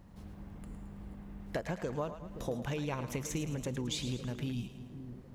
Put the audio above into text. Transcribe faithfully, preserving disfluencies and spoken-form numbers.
แต่ถ้าเกิดว่าผมพยายามเซ็กซี่มันจะดูชีพนะพี่